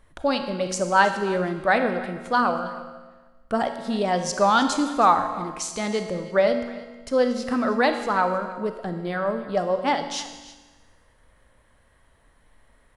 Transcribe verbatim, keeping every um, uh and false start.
point it makes a livelier and brighter looking flower. But he has gone too far and extended the red till it has become a red flower with a narrow yellow edge.